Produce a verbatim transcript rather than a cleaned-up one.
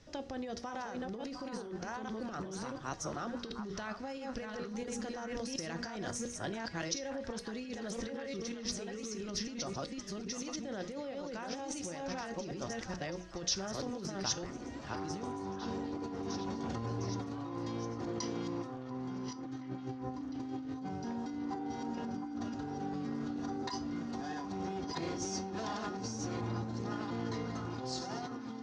Па ни отвара нови хоризонти кон хуманноста, а целта токму таква е и пределинската атмосфера кај нас. Санја вчера во просториите на средното училиште Јосиф Тито, учениците на дело ја покажаа својата креативност, каде ја почнаа со музика.